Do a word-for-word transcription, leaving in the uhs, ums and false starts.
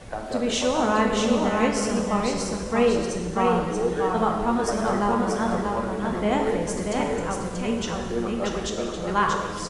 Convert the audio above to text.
To be sure, I believe there is some parcels of phrases and phrases about promising to love one another and therefore to detect out of nature that which they lack.